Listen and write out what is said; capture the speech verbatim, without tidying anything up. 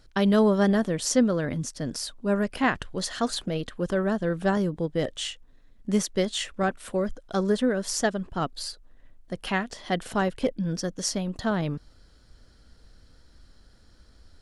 I know of another similar instance where a cat was housemate with a rather valuable bitch. This bitch brought forth a litter of seven pups. The cat had five kittens at the same time.